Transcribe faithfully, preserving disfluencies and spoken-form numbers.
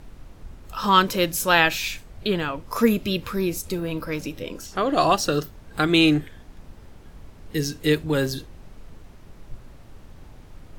haunted slash, you know, creepy priest doing crazy things. I would also, I mean, is it was